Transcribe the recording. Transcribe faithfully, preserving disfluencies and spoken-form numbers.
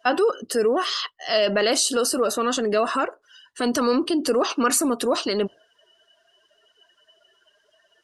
تروح بلاش الأقصر وأسوان عشان الجو حر، فانت ممكن تروح مرسى مطروح لان